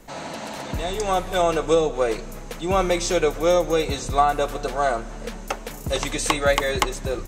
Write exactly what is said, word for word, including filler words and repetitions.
And now you want to put on the wheel weight. You want to make sure the wheel weight is lined up with the rim. As you can see right here, it's the